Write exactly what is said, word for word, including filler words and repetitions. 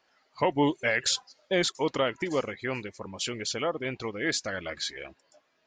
Hubble X es otra activa región de formación estelar dentro de esta galaxia.